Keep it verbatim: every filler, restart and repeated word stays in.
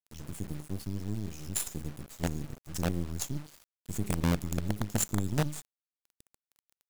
j'ai pas fait comme faut changer, j'ai juste fait des petites améliorations qui fait qu'elle m'apparaît beaucoup plus cohérente.